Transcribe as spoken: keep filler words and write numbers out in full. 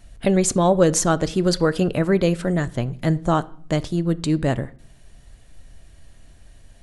Henry Smallwood saw that he was working every day for nothing and thought that he would do better.